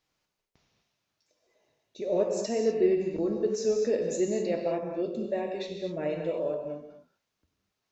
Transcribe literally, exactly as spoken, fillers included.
Die Ortsteile bilden Wohnbezirke im Sinne der baden-württembergischen Gemeindeordnung.